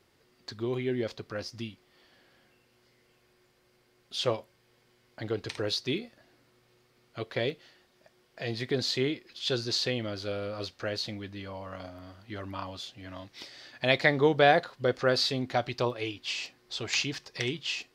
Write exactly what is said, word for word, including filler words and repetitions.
to go here you have to press D. So I'm going to press D. Okay, as you can see, it's just the same as uh, as pressing with your uh, your mouse, you know. And I can go back by pressing capital H. So Shift H,